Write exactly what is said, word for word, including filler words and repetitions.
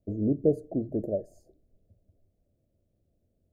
une épaisse couche de graisse.